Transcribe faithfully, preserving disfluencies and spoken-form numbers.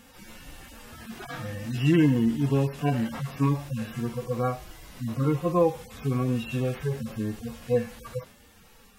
自由に移動したり集まったりすることがどれほど普通の日常生活にとって